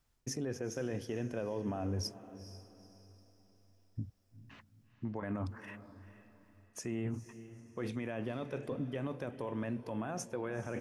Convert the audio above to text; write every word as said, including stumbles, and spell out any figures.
Difíciles es elegir entre dos males. Bueno, sí, pues mira, ya no te, to- ya no te atormento más, te voy a dejar